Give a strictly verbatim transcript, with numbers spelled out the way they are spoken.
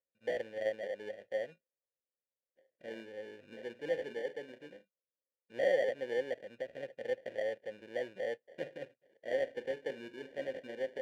لا فاهم. نزلت لك البيانات قبل كده؟ لا انا بقول لك انت سنة مدرسة، لا تنزل لها البيانات. انا افتكرتك بتقول سنة مدرسة.